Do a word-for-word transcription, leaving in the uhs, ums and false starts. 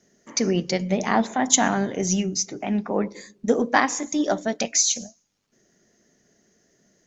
Activated, the alpha channel is used to encode the opacity of a texture.